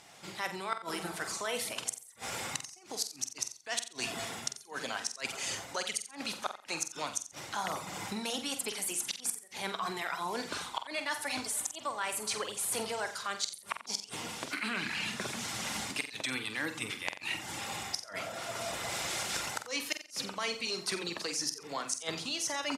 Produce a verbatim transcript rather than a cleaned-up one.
abnormal even for Clayface. The sample seems especially disorganized, like, like it's trying to be five things at once. Oh, maybe it's because these pieces of him on their own aren't enough for him to stabilize into a singular conscious entity. Get to doing your nerd thing again. Sorry. Clayface might be in too many places at once, and he's having